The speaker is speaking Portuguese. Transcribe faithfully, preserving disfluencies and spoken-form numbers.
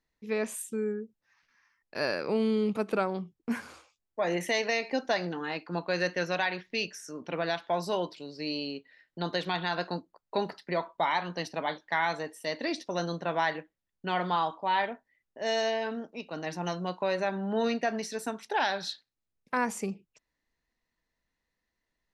tivesse, ah, um patrão. Pois, essa é a ideia que eu tenho, não é? Que uma coisa é teres horário fixo, trabalhares para os outros e não tens mais nada com, com que te preocupar, não tens trabalho de casa, etcétera. Isto falando de um trabalho normal, claro. Hum, e quando és dona de uma coisa, há muita administração por trás. Ah, sim.